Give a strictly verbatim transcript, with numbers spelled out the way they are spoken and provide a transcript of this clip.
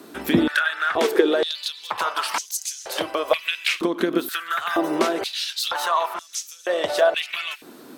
Wie deine ausgeleierte Mutter, du Schmutzkind. Überwaffnet, gucke bis zu einer armen Mike. Solche Aufnahmen würde ich ja nicht mal auf